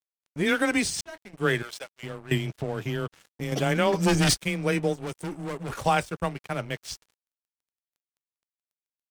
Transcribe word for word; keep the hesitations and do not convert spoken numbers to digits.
These are going to be second graders that we are reading for here. And I know that these came labeled with what, what class they're from. We kind of mixed